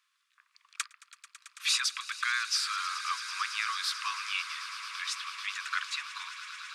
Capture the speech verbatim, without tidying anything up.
Все спотыкаются в манеру исполнения. То есть вот видят картинку,